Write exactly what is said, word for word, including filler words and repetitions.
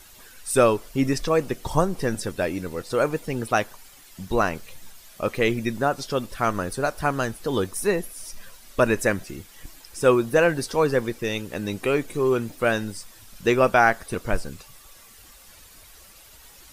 So he destroyed the contents of that universe. So everything is like blank. Okay, he did not destroy the timeline. So that timeline still exists, but it's empty. So Zeta destroys everything, and then Goku and friends, they go back to the present.